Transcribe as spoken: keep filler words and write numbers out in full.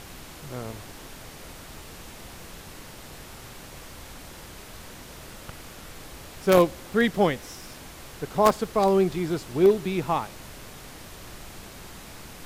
Um, so, three points. The cost of following Jesus will be high.